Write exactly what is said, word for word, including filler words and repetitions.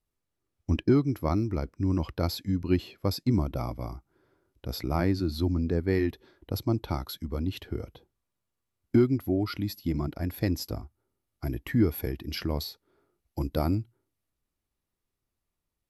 Und irgendwann bleibt nur noch das übrig, was immer da war, das leise Summen der Welt, das man tagsüber nicht hört. Irgendwo schließt jemand ein Fenster, eine Tür fällt ins Schloss, und dann